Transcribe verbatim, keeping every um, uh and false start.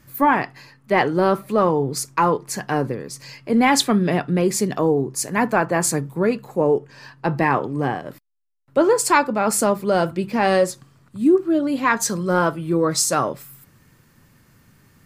front that love flows out to others. And that's from Mason Oates. And I thought that's a great quote about love. But let's talk about self-love, because you really have to love yourself.